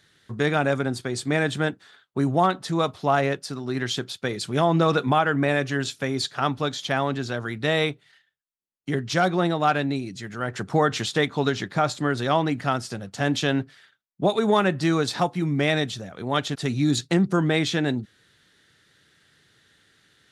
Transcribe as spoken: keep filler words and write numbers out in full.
We're big on evidence-based management. We want to apply it to the leadership space. We all know that modern managers face complex challenges every day. You're juggling a lot of needs. Your direct reports, your stakeholders, your customers, they all need constant attention. What we want to do is help you manage that. We want you to use information and